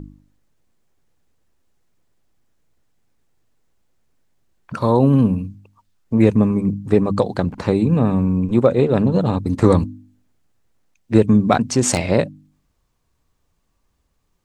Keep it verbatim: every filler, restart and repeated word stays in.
Không, việc mà mình việc mà cậu cảm thấy mà như vậy ấy là nó rất là bình thường. Việc bạn chia sẻ